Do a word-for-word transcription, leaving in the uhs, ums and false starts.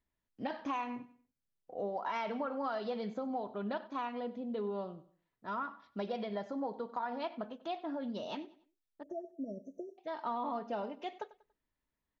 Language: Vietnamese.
Nấc thang. Ồ à, đúng rồi đúng rồi, gia đình số một rồi nấc thang lên thiên đường. Đó mà gia đình là số một tôi coi hết, mà cái kết nó hơi nhảm. Cái kết mà cái kết đó, ồ trời, cái kết tức.